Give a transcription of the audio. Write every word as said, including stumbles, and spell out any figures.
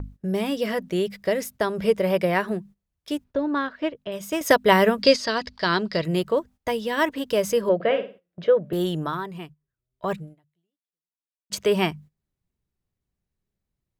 मैं यह देख कर स्तंभित रह गया हूँ कि तुम आख़िर ऐसे सप्लायरों के साथ काम करने को तैयार भी कैसे हो गए जो बेईमान हैं और नकली हैं।